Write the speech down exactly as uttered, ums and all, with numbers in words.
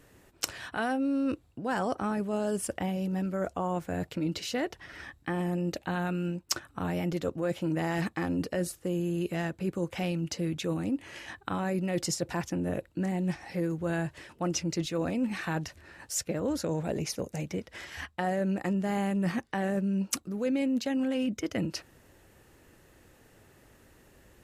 Um, well, I was a member of a community shed, and um, I ended up working there. And as the uh, people came to join, I noticed a pattern that men who were wanting to join had skills, or at least thought they did, um, and then um, the women generally didn't.